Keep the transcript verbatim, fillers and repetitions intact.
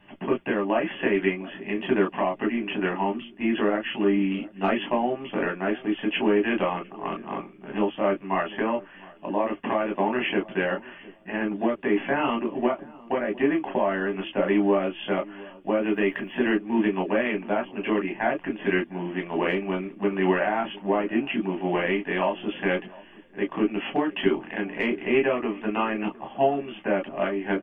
put their life savings into their property, into their homes. These are actually nice homes that are nicely situated on, on, on the hillside in Mars Hill. A lot of pride of ownership there. And what they found, what, what I did inquire in the study was uh, whether they considered moving away, and the vast majority had considered moving away. And when, when they were asked, why didn't you move away, they also said they couldn't afford to. And eight, eight out of the nine homes that I had